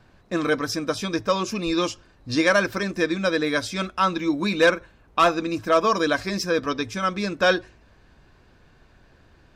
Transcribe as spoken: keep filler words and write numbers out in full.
En representación de Estados Unidos, llegará al frente de una delegación Andrew Wheeler, administrador de la Agencia de Protección Ambiental